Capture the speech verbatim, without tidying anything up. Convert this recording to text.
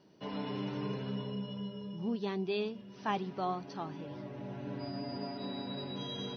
گوینده فریبا طاهر.